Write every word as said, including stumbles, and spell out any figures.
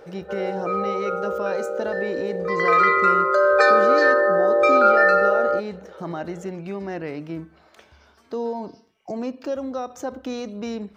कि हमने एक दफ़ा इस तरह भी ईद गुजारी थी, तो ये एक बहुत ही यादगार ईद हमारी ज़िंदगियों में रहेगी। तो उम्मीद करूँगा आप सब की ईद भी